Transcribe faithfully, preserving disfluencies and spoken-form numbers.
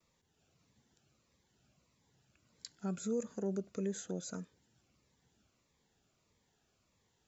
обзор робот пылесоса